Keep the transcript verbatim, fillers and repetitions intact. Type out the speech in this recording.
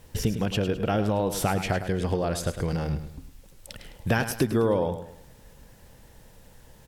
think much of it, but I was all sidetracked. There was a whole lot of stuff going on. That's the girl